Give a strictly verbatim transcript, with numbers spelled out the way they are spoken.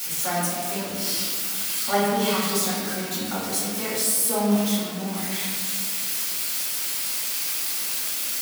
friends and family. Like, we have to start encouraging others. Like, there's so much more.